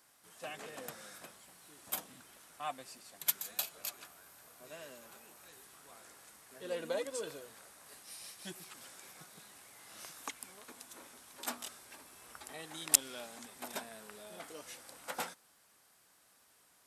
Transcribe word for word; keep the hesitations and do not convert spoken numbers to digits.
C'è anche... Ah beh sì, c'è anche... E l'airbag dove sei? È lì nel... nel...